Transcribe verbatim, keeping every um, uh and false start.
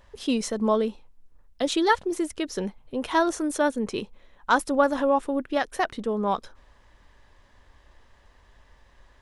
Hugh, said Molly, and she left Missus Gibson in careless uncertainty as to whether her offer would be accepted or not.